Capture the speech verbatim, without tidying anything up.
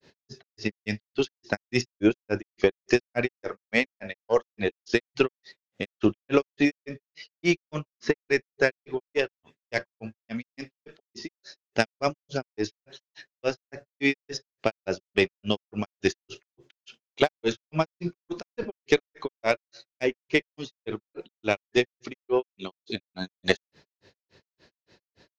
establecimientos que están distribuidos en las diferentes áreas de Armenia, en el norte, en el centro, en el sur, en el occidente, y con secretario de gobierno y acompañamiento de policía. También vamos a empezar todas las actividades para las ventas no formales de estos productos. Claro, eso es lo más importante porque hay que recordar, hay que conservar la red de frío en, los, en, en